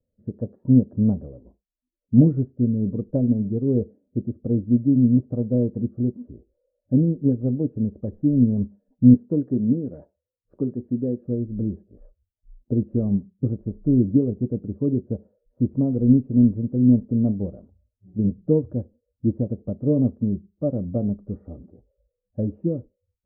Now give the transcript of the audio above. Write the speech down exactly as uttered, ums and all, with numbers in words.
все как снег на голову. Мужественные и брутальные герои этих произведений не страдают рефлексией. Они и озабочены спасением не столько мира, сколько себя и своих близких. Причем зачастую делать это приходится с весьма ограниченным джентльменским набором. Винтовка, десяток патронов к ней, пара банок тушенки. А еще